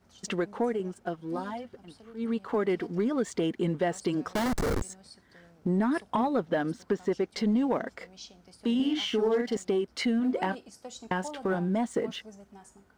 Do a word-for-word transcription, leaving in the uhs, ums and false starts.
recordings of live and pre-recorded real estate investing classes, not all of them specific to Newark. Be sure to stay tuned after for a message